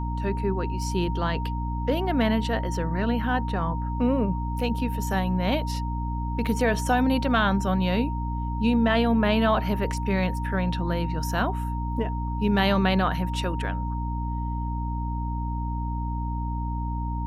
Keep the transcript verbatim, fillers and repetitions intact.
Tuku, what you said, like, being a manager is a really hard job. Mm. Thank you for saying that, because there are so many demands on you. You may or may not have experienced parental leave yourself. Yeah. You may or may not have children.